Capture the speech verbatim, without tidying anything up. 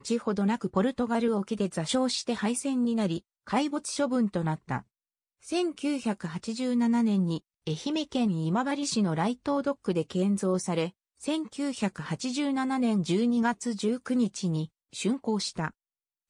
ちほどなくポルトガル沖で座礁して廃船になり、壊没処分となった。せんきゅうひゃくはちじゅうななねんに愛媛県今治市の来島ドックで建造され、せんきゅうひゃくはちじゅうななねんじゅうにがつじゅうくにちに竣工した。